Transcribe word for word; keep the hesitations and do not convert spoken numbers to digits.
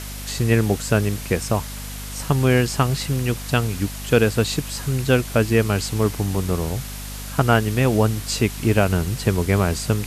신일 목사님께서 사무엘상 십육 장 육 절에서 십삼 절까지의 말씀을 본문으로 하나님의 원칙이라는 제목의 말씀